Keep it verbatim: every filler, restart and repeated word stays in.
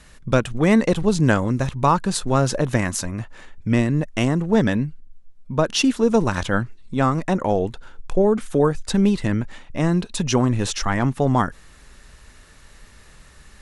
But when it was known that Bacchus was advancing, men and women, but chiefly the latter, young and old, poured forth to meet him and to join his triumphal march.